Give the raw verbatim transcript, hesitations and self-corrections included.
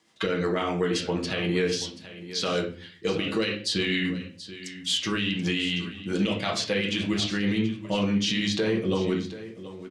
going around really spontaneous. So it'll be great to stream the, the knockout stages we're streaming on Tuesday, along with